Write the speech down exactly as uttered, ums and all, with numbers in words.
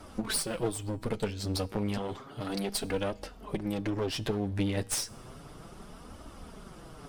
Už se ozvu, protože jsem zapomněl něco dodat, hodně důležitou věc.